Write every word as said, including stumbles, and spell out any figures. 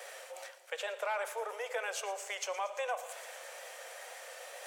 Fece entrare Formica nel suo ufficio, ma appena